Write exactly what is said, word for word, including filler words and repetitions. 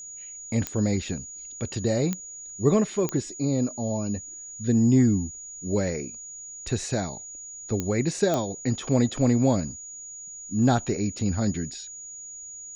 information. But today, we're going to focus in on the new way to sell. The way to sell in twenty twenty-one, not the eighteen hundreds.